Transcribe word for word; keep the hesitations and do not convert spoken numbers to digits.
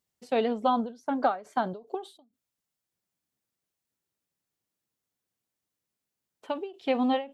Söyle hızlandırırsan gayet sen de okursun. Tabii ki bunlar hep